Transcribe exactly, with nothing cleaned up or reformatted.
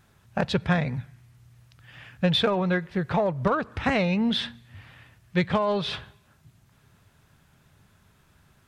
That's a pang. And so when they're, they're called birth pangs, because